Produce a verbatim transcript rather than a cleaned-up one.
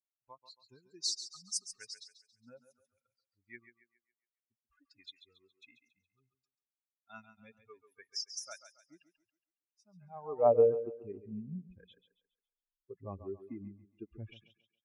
But though this unsuppressed mirth revealed the prettiest row of teeth in the world, and made the whole face excited beautiful, somehow or other it gave me no pleasure, but rather a feeling of depression.